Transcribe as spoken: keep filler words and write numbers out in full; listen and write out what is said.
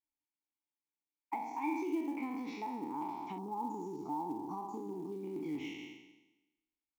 Als einzige bekannte Schlangenart vermehren sie sich rein parthenogynetisch.